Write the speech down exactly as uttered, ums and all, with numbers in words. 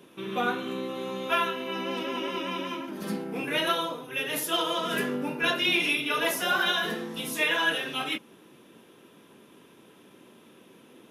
Pan, pan, un redoble de sol, un platillo de sal, y será el más